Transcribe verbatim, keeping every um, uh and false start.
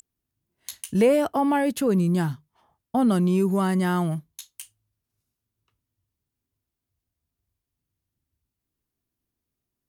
Lee ọmarịcha onyinye a, ọ nọ n'ihu anyanwụ.